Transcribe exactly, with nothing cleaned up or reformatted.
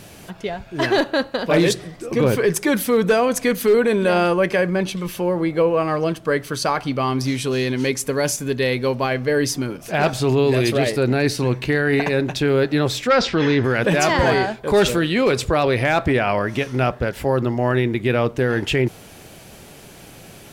Yeah. yeah. But it's, good food, it's good food, though. It's good food. And yeah. uh, like I mentioned before, we go on our lunch break for sake bombs usually, and it makes the rest of the day go by very smooth. Absolutely. That's Just right. a nice little carry into it. You know, stress reliever at that yeah. point. Of course, right. for you, it's probably happy hour, getting up at four in the morning to get out there and change